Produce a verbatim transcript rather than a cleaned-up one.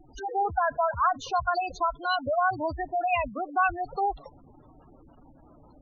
তারপর আজ সকালে ছাতনা দেওয়াল ধসে পড়ে এক বৃদ্ধার মৃত্যু।